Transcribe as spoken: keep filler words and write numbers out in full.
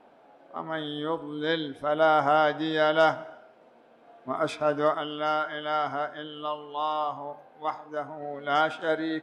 ومن يضلل فلا هادي له، وأشهد أن لا إله إلا الله وحده لا شريك